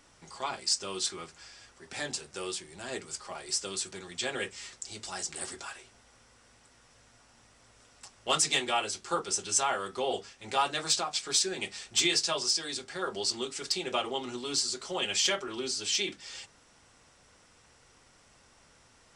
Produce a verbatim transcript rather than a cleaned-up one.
Christ, those who have repented, those who are united with Christ, those who have been regenerated. He applies them to everybody. Once again, God has a purpose, a desire, a goal, and God never stops pursuing it. Jesus tells a series of parables in Luke fifteen about a woman who loses a coin, a shepherd who loses a sheep.